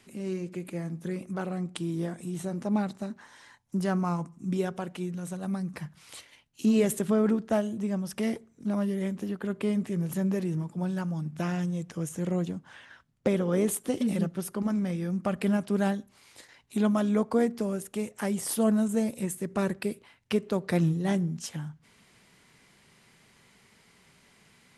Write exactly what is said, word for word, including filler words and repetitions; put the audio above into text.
eh, que queda entre Barranquilla y Santa Marta, llamado Vía Parque Isla Salamanca. Y este fue brutal, digamos que la mayoría de gente yo creo que entiende el senderismo como en la montaña y todo este rollo, pero este era Ujú. pues como en medio de un parque natural y lo más loco de todo es que hay zonas de este parque que tocan lancha.